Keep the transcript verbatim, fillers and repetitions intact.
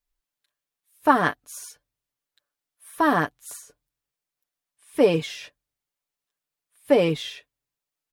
fats, fats, fish, fish.